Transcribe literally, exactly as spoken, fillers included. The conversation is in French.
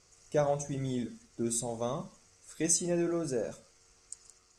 quarante-huit mille deux cent vingt Fraissinet-de-Lozère